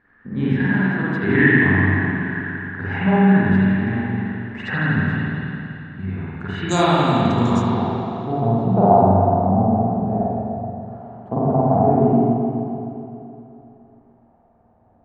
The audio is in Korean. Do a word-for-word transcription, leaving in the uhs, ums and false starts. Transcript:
이 세상에서 제일 좋아하는 그 해먹는 음식 중에 귀찮은 음식이에요. 그 시간이 들어가서